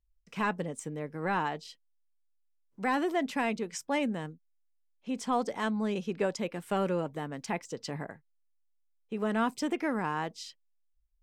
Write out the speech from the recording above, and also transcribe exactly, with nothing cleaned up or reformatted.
cabinets in their garage. Rather than trying to explain them, he told Emily he'd go take a photo of them and text it to her. He went off to the garage,